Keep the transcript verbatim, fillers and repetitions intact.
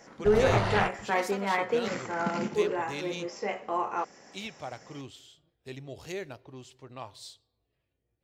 Do you enjoy exercising? I think it's uh, good lah when you sweat all out. Ir para a cruz, dele morrer na cruz por nós.